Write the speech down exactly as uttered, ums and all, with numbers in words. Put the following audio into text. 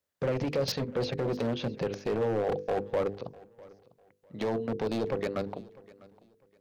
Prácticas siempre creo que tenemos en tercero o, o cuarto. Yo aún no he podido porque no he,